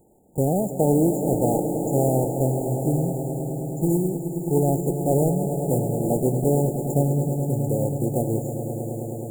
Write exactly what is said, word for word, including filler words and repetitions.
Ya, sorry about Kang Ki Kula Sekaran dan legenda Kang in the database.